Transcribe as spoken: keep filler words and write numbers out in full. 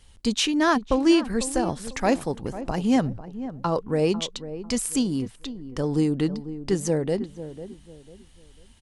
Did she not believe herself trifled with by him, outraged, deceived, deluded, deserted?